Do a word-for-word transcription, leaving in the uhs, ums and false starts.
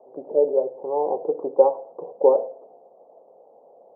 j'expliquerai directement un peu plus tard pourquoi.